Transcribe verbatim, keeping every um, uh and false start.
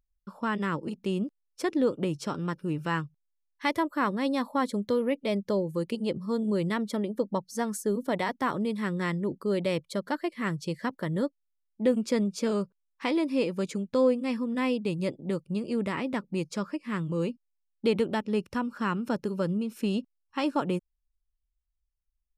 khoa nào uy tín, chất lượng để chọn mặt gửi vàng. Hãy tham khảo ngay nha khoa chúng tôi Rick Dental với kinh nghiệm hơn mười năm trong lĩnh vực bọc răng sứ và đã tạo nên hàng ngàn nụ cười đẹp cho các khách hàng trên khắp cả nước. Đừng chần chờ, hãy liên hệ với chúng tôi ngay hôm nay để nhận được những ưu đãi đặc biệt cho khách hàng mới. Để được đặt lịch thăm khám và tư vấn miễn phí, hãy gọi đến